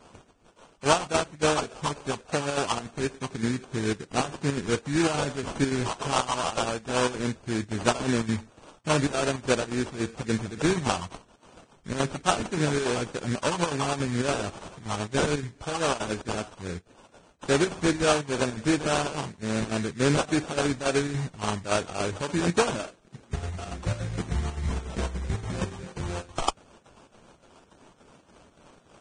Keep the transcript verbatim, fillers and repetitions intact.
A while back ago, I posted a poll on Facebook and YouTube asking if you wanted to see how I go into designing some of the items that I usually put into the greenhouse. And it's surprisingly like an overwhelming yes, uh, very polarized actually. So this video, we're going to do that, and it may not be for everybody, um, but I hope you enjoy it.